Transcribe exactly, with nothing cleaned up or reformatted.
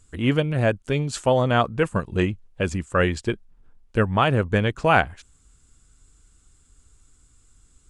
Even had things fallen out differently, as he phrased it, there might have been a clash.